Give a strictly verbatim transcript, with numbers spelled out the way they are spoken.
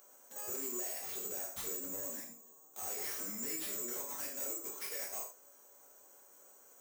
When we left at about two in the morning, I immediately got my notebook out.